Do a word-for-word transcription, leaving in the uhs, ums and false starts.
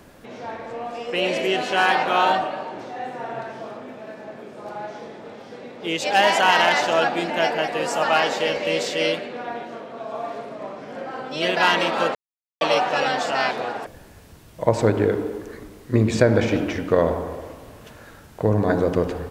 pénzbírsággal és elzárással büntethető szabálysértésé nyilvánított elégtalanságot. Az, hogy mi szembesítsük a kormányzatot